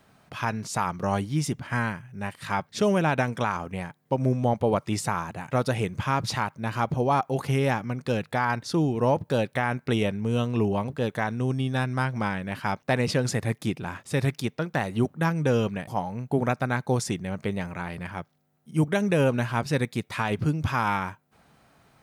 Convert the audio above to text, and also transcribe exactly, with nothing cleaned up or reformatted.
พันสามร้อยยี่สิบห้า นะครับช่วงเวลาดังกล่าวเนี่ยมุมมองประวัติศาสตร์อ่ะเราจะเห็นภาพชัดนะครับเพราะว่าโอเคอ่ะมันเกิดการสู้รบเกิดการเปลี่ยนเมืองหลวงเกิดการนู่นนี่นั่นมากมายนะครับแต่ในเชิงเศรษฐกิจล่ะเศรษฐกิจตั้งแต่ยุคดั้งเดิมเนี่ยของกรุงรัตนโกสินทร์เนี่ยมันเป็นอย่างไรนะครับยุคดั้งเดิมนะครับเศรษฐกิจไทยพึ่งพา